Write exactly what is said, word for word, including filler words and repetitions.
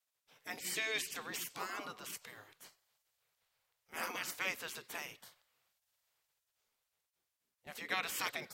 and choose to respond to the Spirit. How much faith does it take? If you go to Second